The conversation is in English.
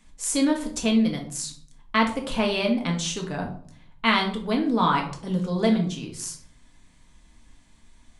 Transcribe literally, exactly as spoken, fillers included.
Simmer for ten minutes. Add the cayenne and sugar, and when liked, a little lemon juice.